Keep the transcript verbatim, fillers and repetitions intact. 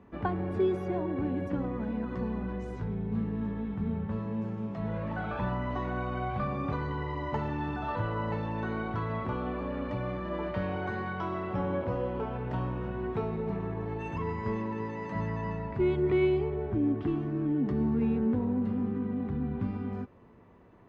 不知相會在何時。眷戀見回夢，